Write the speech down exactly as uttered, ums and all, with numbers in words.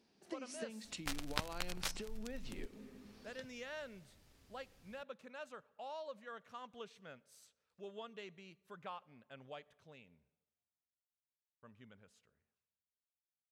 these things to you while I am still with you. That in the end, like Nebuchadnezzar, all of your accomplishments will one day be forgotten and wiped clean from human history.